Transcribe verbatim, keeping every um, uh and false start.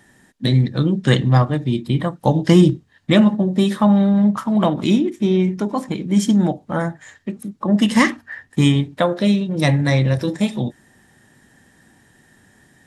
Định ứng tuyển vào cái vị trí đó của công ty. Nếu mà công ty không không đồng ý thì tôi có thể đi xin một à, cái công ty khác. Thì trong cái ngành này là tôi thấy cũng